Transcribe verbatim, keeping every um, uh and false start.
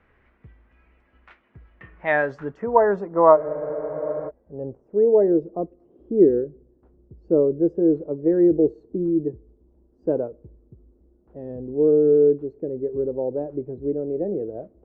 has the two wires that go out, and then three wires up here. So this is a variable speed setup. And we're just going to get rid of all that because we don't need any of that.